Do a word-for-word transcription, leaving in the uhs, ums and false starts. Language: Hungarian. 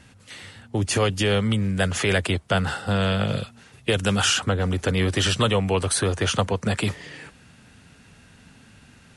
Úgyhogy mindenféleképpen érdemes megemlíteni őt is, és nagyon boldog születésnapot neki.